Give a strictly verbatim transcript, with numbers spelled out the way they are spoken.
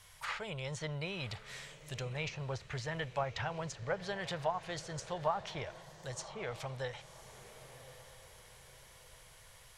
Ukrainians in need. The donation was presented by Taiwan's representative office in Slovakia. Let's hear from the